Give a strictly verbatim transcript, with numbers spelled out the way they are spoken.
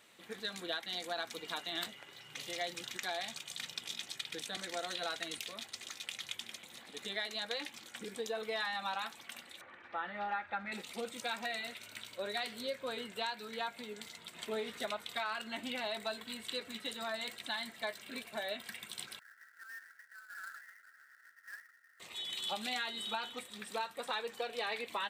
फिर से हम बुझाते हैं, एक बार आपको दिखाते हैं। देखिए गाइस बुझ चुका है। फिर से हम एक बार और जलाते हैं इसको। देखिए गाइस यहाँ पे फिर से जल गया है हमारा। पानी और आग का मेल हो चुका है। और गाइस ये कोई जादू या फिर कोई चमत्कार नहीं है, बल्कि इसके पीछे जो है एक साइंस का ट्रिक है। हमने आज इस बात को इस बात को साबित कर दिया है कि पानी